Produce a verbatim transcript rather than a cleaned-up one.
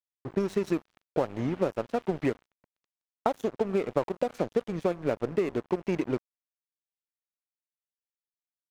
đầu tư xây dựng, quản lý và giám sát công việc. Áp dụng công nghệ vào công tác sản xuất kinh doanh là vấn đề được công ty điện lực